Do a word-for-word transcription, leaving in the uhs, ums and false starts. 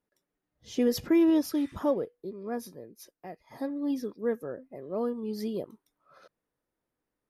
She was previously Poet-in-Residence at Henley's River and Rowing Museum.